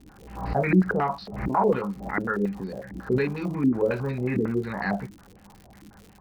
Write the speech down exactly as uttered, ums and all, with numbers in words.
I mean, these cops followed him. I heard into that, so they knew who he was. They knew that he was an African.